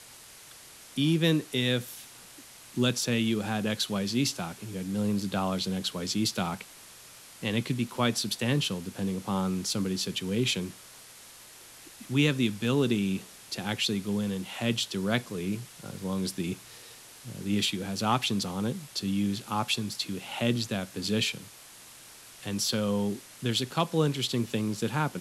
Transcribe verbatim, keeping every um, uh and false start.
even if, let's say you had X Y Z stock and you had millions of dollars in X Y Z stock, and it could be quite substantial depending upon somebody's situation, we have the ability to actually go in and hedge directly, uh, as long as the uh, the issue has options on it, to use options to hedge that position. And so there's a couple interesting things that happen.